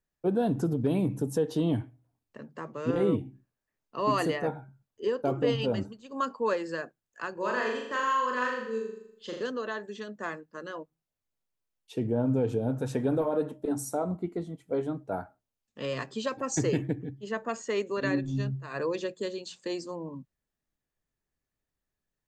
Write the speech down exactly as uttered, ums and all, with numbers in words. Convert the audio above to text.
Oi, Dani, tudo bem? Tudo certinho? Então tá E aí? bom. O que que você Olha, tá, eu tá tô bem, mas me aprontando? diga uma coisa. Agora aí tá horário do... Chegando o horário do jantar, não tá não? Chegando a janta, chegando a hora de pensar no que que a gente vai jantar. É, aqui já passei. Aqui já passei do horário de Hum, jantar. Hoje aqui a gente fez um,